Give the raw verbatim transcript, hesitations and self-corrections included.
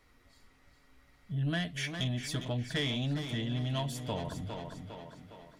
Il match iniziò con Kane che eliminò Storm.